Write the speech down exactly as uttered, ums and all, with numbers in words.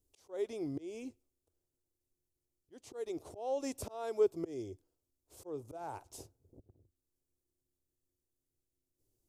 trading me, you're trading quality time with me for that.